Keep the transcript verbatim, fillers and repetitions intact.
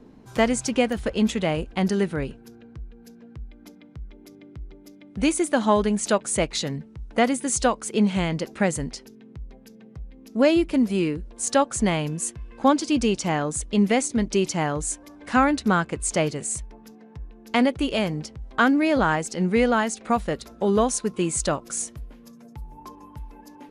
that is together for intraday and delivery. This is the holding stock section, that is the stocks in hand at present, where you can view stocks names, quantity details, investment details, current market status, and at the end, unrealized and realized profit or loss with these stocks.